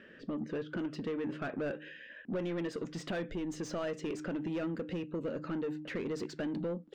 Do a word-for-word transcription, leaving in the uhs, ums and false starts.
month was kind of to do with the fact that when you're in a sort of dystopian society, it's kind of the younger people that are kind of treated as expendable.